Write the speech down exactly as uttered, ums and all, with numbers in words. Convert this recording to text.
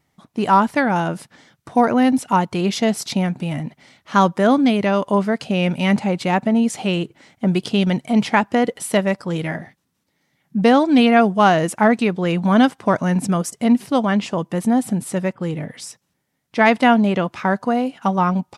the author of Portland's Audacious Champion, How Bill Nato Overcame Anti-Japanese Hate and Became an Intrepid Civic Leader. Bill Nato was arguably one of Portland's most influential business and civic leaders. Drive down Nato Parkway along